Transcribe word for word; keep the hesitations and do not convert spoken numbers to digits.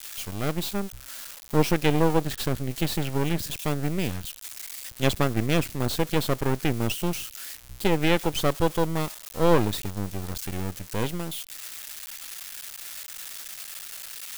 μεσολάβησαν, όσο και λόγω της ξαφνικής εισβολής της πανδημίας. Μιας πανδημίας που μας έπιασε απροετοίμαστους και διέκοψε απότομα όλες σχεδόν τις δραστηριότητές μας,